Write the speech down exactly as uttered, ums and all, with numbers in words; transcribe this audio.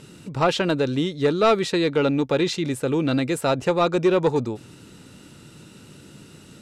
ಭಾಷಣದಲ್ಲಿ ಎಲ್ಲಾ ವಿಷಯಗಳನ್ನು ಪರಿಶೀಲಿಸಲು ನನಗೆ ಸಾಧ್ಯವಾಗದಿರಬಹುದು.